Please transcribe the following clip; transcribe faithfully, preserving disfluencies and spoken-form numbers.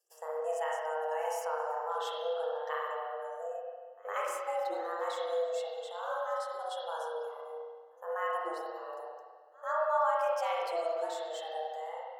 مثلا نیز از دامیدهای ساده ما شروع کنه به قهرمانی مکس تو همه‌شون یه جور شکلش ها نقش خودشو بازی می‌کرده. مثلا مرد پشت پرده همون موقع که جنگ تو اروپا شروع شده بوده